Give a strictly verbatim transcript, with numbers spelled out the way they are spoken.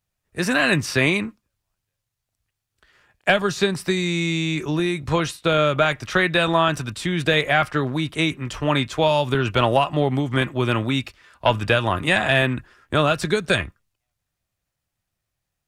Isn't that insane? Ever since the league pushed uh, back the trade deadline to the Tuesday after Week eight in twenty twelve, there's been a lot more movement within a week of the deadline. Yeah, and you know that's a good thing.